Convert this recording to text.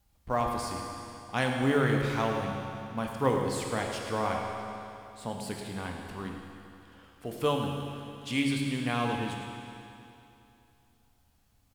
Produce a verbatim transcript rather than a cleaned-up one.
Prophecy. I am weary of howling, my throat is scratched dry. Psalm sixty-nine, three. Fulfillment. Jesus knew now that his